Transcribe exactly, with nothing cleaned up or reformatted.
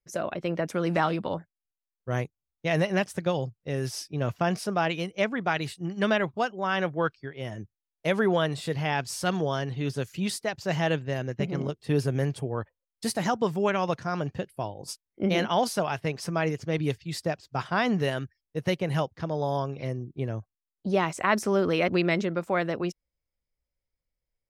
So I think that's really valuable. Right. Yeah. And, th- and that's the goal is, you know, find somebody, and everybody, sh- no matter what line of work you're in, everyone should have someone who's a few steps ahead of them that they mm-hmm. can look to as a mentor, just to help avoid all the common pitfalls. Mm-hmm. And also, I think somebody that's maybe a few steps behind them that they can help come along and, you know. Yes, absolutely. We mentioned before that we